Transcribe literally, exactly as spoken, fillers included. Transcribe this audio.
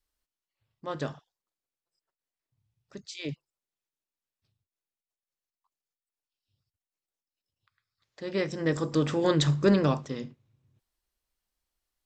맞아. 그치. 되게 근데 그것도 좋은 접근인 것 같아.